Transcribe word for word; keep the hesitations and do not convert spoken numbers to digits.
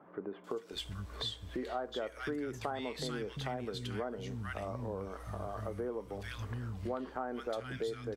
for this purpose. purpose. See, I've got See, three I've got simultaneous, simultaneous timers, timers running, running uh, or uh, available. available. One times One out the basic